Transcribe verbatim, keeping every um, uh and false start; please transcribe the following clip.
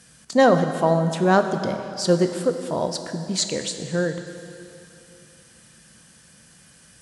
Snow had fallen throughout the day, so that footfalls could be scarcely heard.